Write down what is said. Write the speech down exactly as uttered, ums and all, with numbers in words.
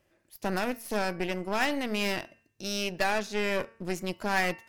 становятся билингвальными, и даже возникает